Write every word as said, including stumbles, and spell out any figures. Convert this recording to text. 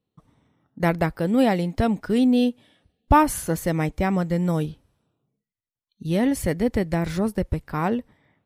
dar dacă nu-i alintăm câinii, pas să se mai teamă de noi." El se dete dar jos de pe cal